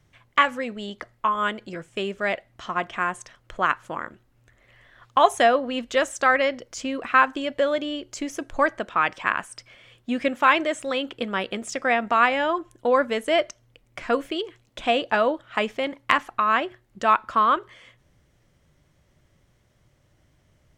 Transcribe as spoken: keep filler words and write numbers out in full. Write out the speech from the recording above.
every week on your favorite podcast platform. Also, we've just started to have the ability to support the podcast. You can find this link in my Instagram bio or visit Ko-fi, K O F I dot com